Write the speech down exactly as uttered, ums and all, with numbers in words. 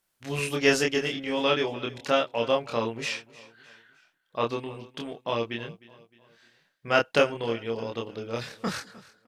buzlu gezegene iniyorlar ya, orada bir tane adam kalmış. Adını unuttum abinin. Matt Damon oynuyor o adamı da galiba.